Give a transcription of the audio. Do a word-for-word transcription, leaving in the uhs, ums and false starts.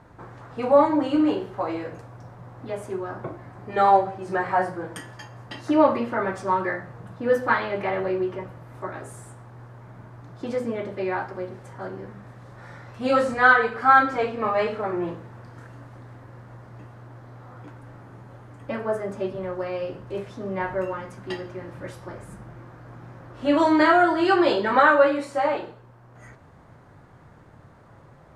He won't leave me for you. Yes, he will. No, he's my husband. He won't be for much longer. He was planning a getaway weekend for us. He just needed to figure out the way to tell you. He was not. You can't take him away from me. It wasn't taking away if he never wanted to be with you in the first place. He will never leave me, no matter what you say.